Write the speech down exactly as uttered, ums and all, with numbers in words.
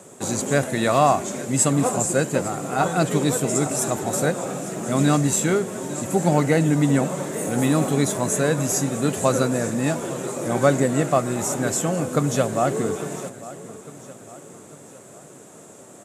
J'espère qu'il y aura huit cent mille Français, un, un touriste sur deux qui sera français. Et on est ambitieux, il faut qu'on regagne le million, le million de touristes français d'ici les deux trois années à venir. Et on va le gagner par des destinations comme Djerba, que